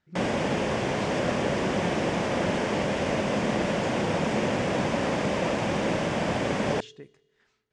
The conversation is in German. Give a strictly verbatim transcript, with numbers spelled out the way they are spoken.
Richtig.